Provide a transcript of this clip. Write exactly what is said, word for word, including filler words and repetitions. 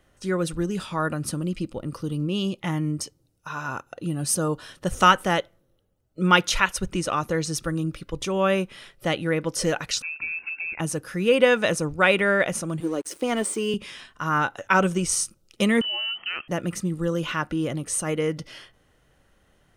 year was really hard on so many people, including me. And, uh, you know, so the thought that my chats with these authors is bringing people joy, that you're able to actually, as a creative, as a writer, as someone who likes fantasy, uh, out of these inner, that makes me really happy and excited.